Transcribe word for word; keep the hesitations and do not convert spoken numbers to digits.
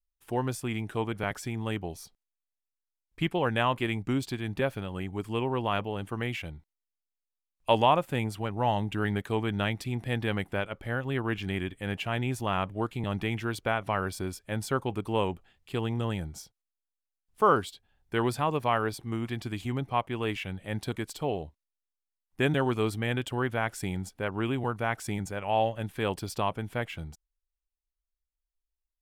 Four misleading COVID vaccine labels. People are now getting boosted indefinitely with little reliable information. A lot of things went wrong during the COVID nineteen pandemic that apparently originated in a Chinese lab working on dangerous bat viruses and circled the globe, killing millions. First, there was how the virus moved into the human population and took its toll. Then there were those mandatory vaccines that really weren't vaccines at all and failed to stop infections.